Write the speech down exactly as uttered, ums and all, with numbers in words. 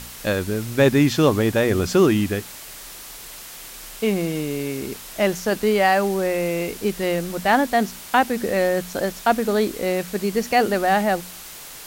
Hvad er det, I sidder med i dag, eller sidder I i dag? Øh, altså, det er jo øh, et øh, moderne dansk træbyg, øh, træbyggeri, øh, fordi det skal det være her.